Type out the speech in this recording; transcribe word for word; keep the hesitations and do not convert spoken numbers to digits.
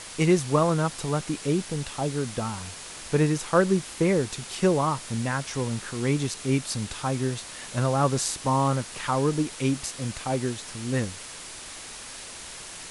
It is well enough to let the ape and tiger die, but it is hardly fair to kill off the natural and courageous apes and tigers and allow the spawn of cowardly apes and tigers to live.